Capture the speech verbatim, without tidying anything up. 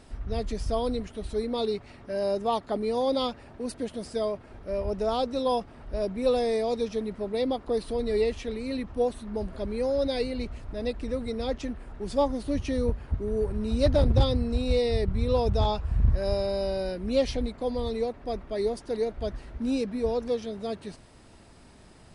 Znači sa onim što su imali dva kamiona, uspješno se odradilo, bilo je određeni problema koje su oni riješili ili posudbom kamiona ili na neki drugi način. U svakom slučaju u nijedan dan nije bilo da e, miješani komunalni otpad pa i ostali otpad nije bio odvežen. Znači